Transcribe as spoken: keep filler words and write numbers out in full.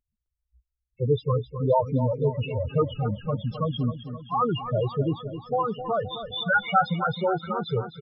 For this race, the Alpine Orchestra Coach Hunt twenty twenty Irish Place for this Forest Place Snapchat My Soul concert